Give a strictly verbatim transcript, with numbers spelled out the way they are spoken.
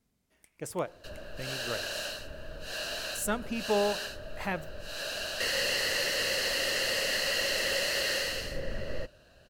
Guess what? They need grace. Some people have